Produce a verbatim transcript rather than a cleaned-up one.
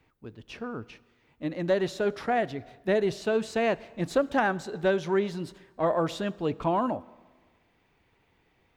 with the church. And, and that is so tragic. That is so sad. And sometimes those reasons are, are simply carnal.